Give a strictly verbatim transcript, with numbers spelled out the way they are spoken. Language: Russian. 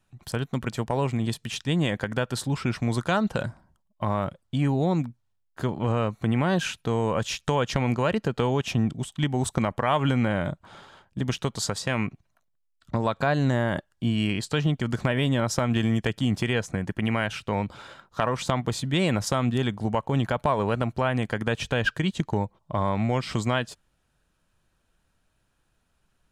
Абсолютно противоположное есть впечатление, когда ты слушаешь музыканта, и он, понимаешь, что то, о чем он говорит, это очень либо узконаправленное, либо что-то совсем локальное, и источники вдохновения на самом деле не такие интересные. Ты понимаешь, что он хорош сам по себе и на самом деле глубоко не копал. И в этом плане, когда читаешь критику, можешь узнать